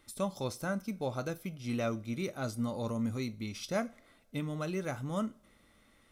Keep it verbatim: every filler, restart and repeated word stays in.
دوستان خواستند که با هدف جلوگیری از ناآرامی‌های بیشتر امام علی رحمان